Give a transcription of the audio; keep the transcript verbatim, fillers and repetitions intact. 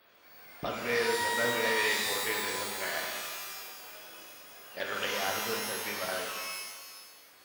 பல்வேறு சந்தங்களை போட்டியிடுகின்ற என்னுடைய அன்பு தம்பிமார்